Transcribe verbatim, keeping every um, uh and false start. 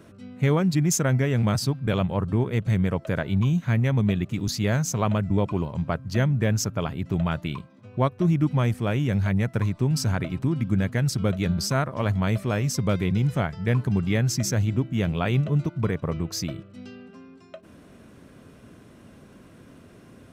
Hewan jenis serangga yang masuk dalam ordo Ephemera ini hanya memiliki usia selama dua puluh empat jam dan setelah itu mati. Waktu hidup mayfly yang hanya terhitung sehari itu digunakan sebagian besar oleh mayfly sebagai nimfa dan kemudian sisa hidup yang lain untuk bereproduksi.